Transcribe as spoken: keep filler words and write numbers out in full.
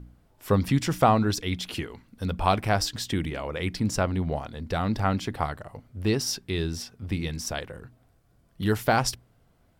From Future Founders H Q in the podcasting studio at eighteen seventy-one in downtown Chicago, this is The Insider. Your fast